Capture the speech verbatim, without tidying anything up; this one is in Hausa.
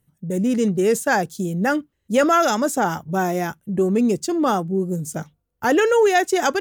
dalilin da ya sa kenan ya mara masa baya domin ya cimma burinsa. Ali Nuhu ya ce abin